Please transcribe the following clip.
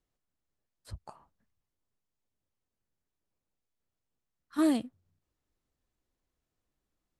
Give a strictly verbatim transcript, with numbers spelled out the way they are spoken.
そっか。はい。